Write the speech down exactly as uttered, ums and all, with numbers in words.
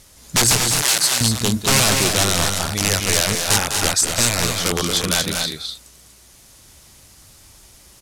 Desde se intentó ayudar a la familia real a aplastar a los revolucionarios.